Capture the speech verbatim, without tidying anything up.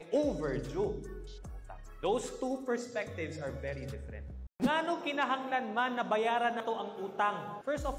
overdue. Those two perspectives are very different. Ngano kinahanglan man na bayaran na to ang utang? First of